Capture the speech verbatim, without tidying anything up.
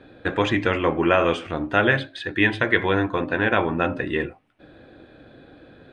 Depósitos lobulados frontales se piensa que pueden contener abundante hielo.